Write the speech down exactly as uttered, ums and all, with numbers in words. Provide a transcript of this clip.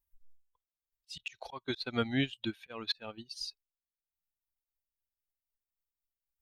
Si tu crois que ça m'amuse de faire le service…